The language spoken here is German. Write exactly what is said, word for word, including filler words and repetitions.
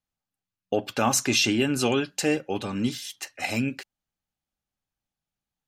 Ob das geschehen sollte oder nicht, hängt